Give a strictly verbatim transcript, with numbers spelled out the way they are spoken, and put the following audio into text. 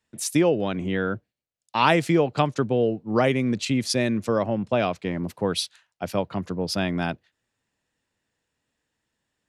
steal one here, I feel comfortable writing the Chiefs in for a home playoff game. Of course, I felt comfortable saying that